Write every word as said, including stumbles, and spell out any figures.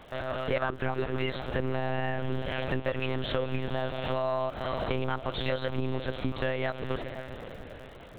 Ja mam problem z tym, z tym terminem show business, bo ja nie mam poczucia, że w nim uczestniczę, ja po prostu